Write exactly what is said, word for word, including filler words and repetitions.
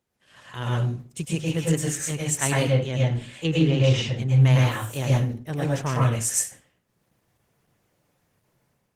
um, to get kids excited in aviation, in math, in electronics.